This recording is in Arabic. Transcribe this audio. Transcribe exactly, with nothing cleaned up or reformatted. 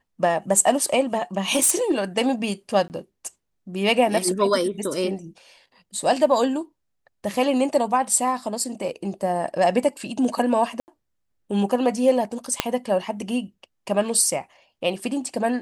ب- بسأله سؤال ب- بحس ان اللي قدامي بيتودد، بيراجع نفسه اللي في هو حتة ايه البيست فريند السؤال؟ دي. السؤال ده بقول له: تخيل ان انت لو بعد ساعة خلاص انت انت رقبتك في ايد مكالمة واحدة، والمكالمة دي هي اللي هتنقذ حياتك لو الحد جه كمان نص ساعة. يعني افرضي انت كمان